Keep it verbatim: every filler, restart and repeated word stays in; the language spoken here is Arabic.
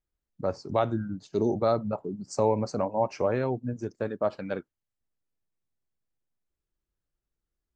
بس وبعد الشروق بقى بناخد نتصور مثلا او نقعد شويه وبننزل تاني بقى عشان نرجع.